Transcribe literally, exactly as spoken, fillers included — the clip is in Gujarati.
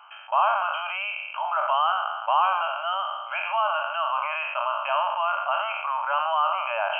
બાળ મજૂરી, ધૂમ્રપાન, બાળ લગ્ન, વિધવા લગ્ન વગેરે સમસ્યાઓ પર અનેક પ્રોગ્રામો આવી ગયા છે.